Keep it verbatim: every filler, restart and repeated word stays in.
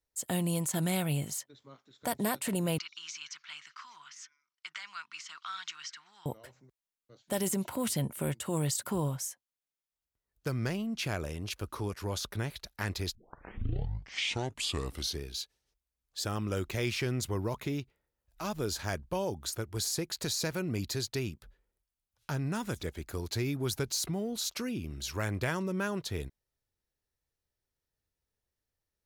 only in some areas. That naturally made it easier to play the course. It then won't be so arduous to walk. That is important for a tourist course. The main challenge for Kurt Rosknecht and his subsurfaces. Some locations were rocky, others had bogs that were six to seven metres deep. Another difficulty was that small streams ran down the mountain.